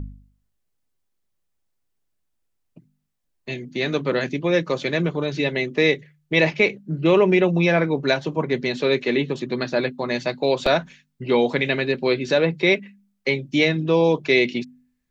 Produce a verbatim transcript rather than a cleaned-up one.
Entiendo, pero ese tipo de ecuaciones mejor sencillamente, mira, es que yo lo miro muy a largo plazo porque pienso de que listo, si tú me sales con esa cosa, yo genuinamente puedo decir, ¿sabes qué? Entiendo que quizás